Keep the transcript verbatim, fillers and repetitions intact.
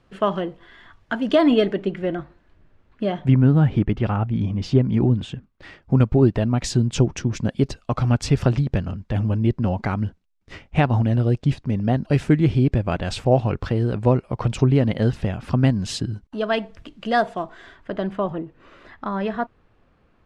forhold. Og vi gerne hjælpe de kvinder. Ja. Vi møder Hebe Dirawi i hendes hjem i Odense. Hun har boet i Danmark siden to tusind og et og kommer til fra Libanon, da hun var nitten år gammel. Her var hun allerede gift med en mand, og ifølge Hebe var deres forhold præget af vold og kontrollerende adfærd fra mandens side. Jeg var ikke glad for, for den forhold. Og jeg har